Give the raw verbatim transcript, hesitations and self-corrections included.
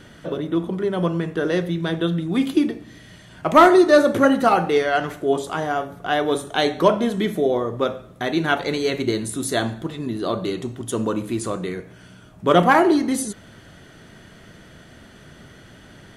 But he don't complain about mental health. He might just be wicked. Apparently, there's a predator out there, and of course, I have, I was, I got this before, but I didn't have any evidence to say I'm putting this out there to put somebody's face out there. But apparently, this is.